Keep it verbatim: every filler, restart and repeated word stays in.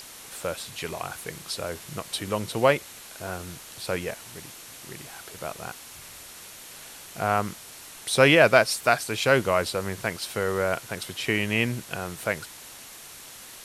first of July, I think, so not too long to wait. Um, so yeah, really, really happy about that. Um, so yeah, that's that's the show, guys. I mean, thanks for uh, thanks for tuning in. Um, thanks